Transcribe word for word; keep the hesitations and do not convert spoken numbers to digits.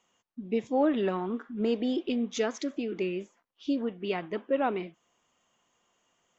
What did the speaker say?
Before long, maybe in just a few days, he would be at the pyramids.